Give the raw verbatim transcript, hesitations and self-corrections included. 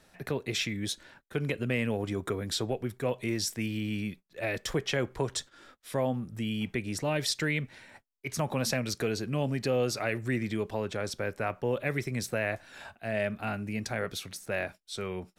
technical issues, couldn't get the main audio going. So what we've got is the uh, Twitch output from the Biggie's live stream. It's not going to sound as good as it normally does. I really do apologize about that, but everything is there, um, and the entire episode is there. So